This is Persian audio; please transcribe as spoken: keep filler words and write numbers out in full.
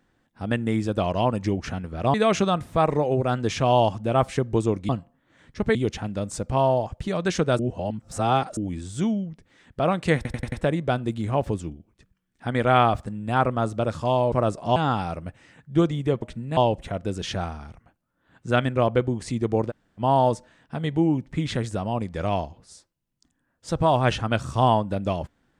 همه نیزه‌داران جوشنوران پیدا شدن فر و اورند شاه درفش بزرگان. چو پی و چندان سپاه پیاده شد از او هم سوی زود، بران کهتری بندگی ها فزود. همی رفت نرم از بر خاک پر از آب نرم، دو دیده ناب کرده ز شرم. زمین را ببوسید و برد ماز، همی بود پیشش زمانی دراز. سپاهش همه خواندند